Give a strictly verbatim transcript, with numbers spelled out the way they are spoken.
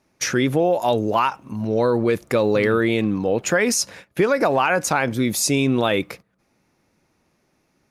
Retrieval a lot more with Galarian Moltres. I feel like a lot of times we've seen like